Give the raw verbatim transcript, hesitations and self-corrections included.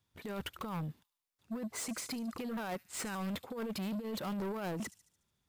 dot com with sixteen kilohertz sound quality built on the world's